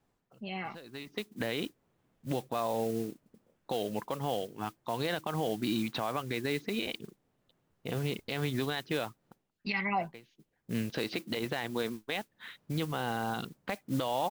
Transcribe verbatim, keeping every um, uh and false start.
Yeah. Sợi dây xích đấy buộc vào cổ một con hổ, và có nghĩa là con hổ bị trói bằng cái dây xích ấy. Em em hình dung ra chưa? Dạ rồi. Cái, ừ, sợi xích đấy dài mười mét, nhưng mà cách đó